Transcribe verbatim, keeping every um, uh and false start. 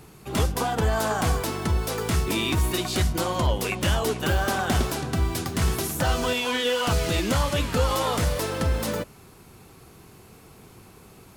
Вот пора и встречать новый до утра, самый улетный Новый год.